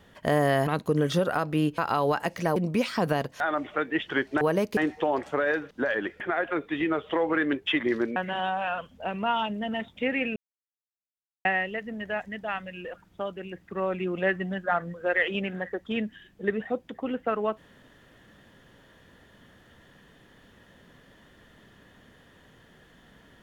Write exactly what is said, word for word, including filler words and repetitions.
آه عندكم الجرأة بقى وأكلة بحذر. أنا مستعد أشتري ولكن طن فريز لإلي. إحنا عايزين تجينا ستروبري من تشيلي. من أنا مع أن أنا أشتري. آه لازم ندعم الاقتصاد الاسترالي، ولازم ندعم المزارعين المساكين اللي بيحطوا كل ثروات.